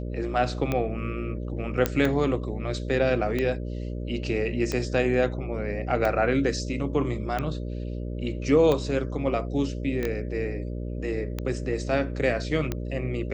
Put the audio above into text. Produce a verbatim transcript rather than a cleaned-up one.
es más como un, como un reflejo de lo que uno espera de la vida y que y es esta idea como de agarrar el destino por mis manos y yo ser como la cúspide de, de, pues, de esta creación en mi